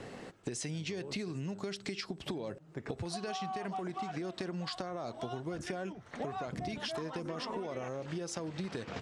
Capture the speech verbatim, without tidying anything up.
Dhe se një gjë e tillë nuk është keq kuptuar. Opozita është një term politik dhe jo term ushtarak, por kur bëhet fjalë për praktik, Shtetet e Bashkuara, Arabia Saudite